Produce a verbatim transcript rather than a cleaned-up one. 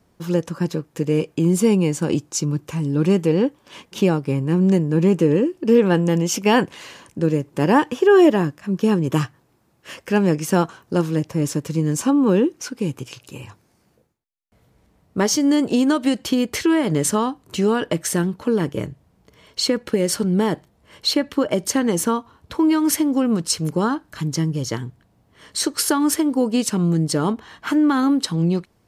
러브레터 가족들의 인생에서 잊지 못할 노래들, 기억에 남는 노래들을 만나는 시간, 노래 따라 희로애락 함께합니다. 그럼 여기서 러브레터에서 드리는 선물 소개해드릴게요. 맛있는 이너뷰티 트루엔에서 듀얼 액상 콜라겐, 셰프의 손맛 셰프 애찬에서 통영 생굴 무침과 간장게장, 숙성 생고기 전문점 한마음 정육